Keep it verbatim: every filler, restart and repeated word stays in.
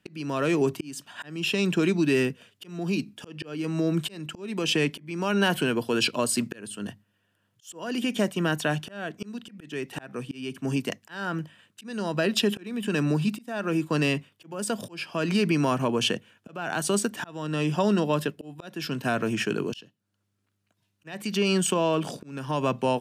بیمارای اوتیسم همیشه اینطوری بوده که محیط تا جای ممکن طوری باشه که بیمار نتونه به خودش آسیب برسونه. سوالی که کتی مطرح کرد این بود که به جای طراحی یک محیط امن، تیم نوآوری چطوری میتونه محیطی طراحی کنه که باعث خوشحالی بیمارها باشه و بر اساس توانایی‌ها و نقاط قوتشون طراحی شده باشه. نتیجه این سوال خونه‌ها و باغ